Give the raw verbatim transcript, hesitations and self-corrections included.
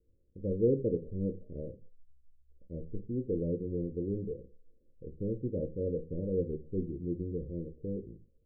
As I read by the quiet palette, I perceived the light in one of the windows. I fancied I saw the shadow of a figure moving behind the curtain.